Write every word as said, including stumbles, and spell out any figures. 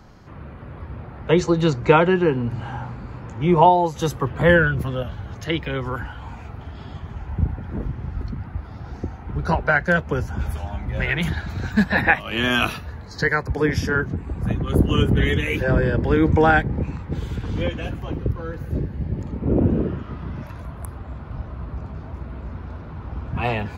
basically just gutted, and U-Haul's just preparing for the takeover. We caught back up with Manny. Oh yeah. Let's check out the blue shirt. Saint Louis Blues, baby. Hell yeah, blue and black. Dude, that's like the first. Man.